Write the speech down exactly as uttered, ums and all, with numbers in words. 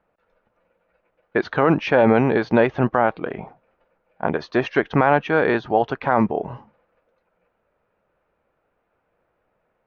Its current chairman is Nathan Bradley, and its district manager is Walter Campbell.